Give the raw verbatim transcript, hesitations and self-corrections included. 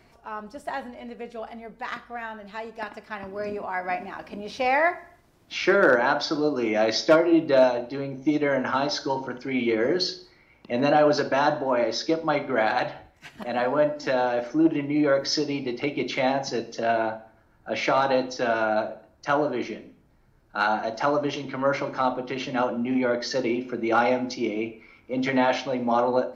um, just as an individual and your background and how you got to kind of where you are right now. Can you share? Sure, absolutely. I started uh, doing theater in high school for three years, and then I was a bad boy. I skipped my grad, and I went. Uh, I flew to New York City to take a chance at uh, a shot at uh, television, uh, a television commercial competition out in New York City for the I M T A, Internationally Model